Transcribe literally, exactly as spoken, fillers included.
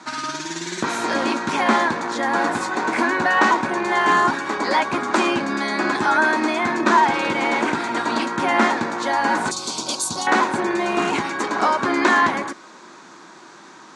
So you can't just come back now like a demon uninvited. No, you can't just expect me to open my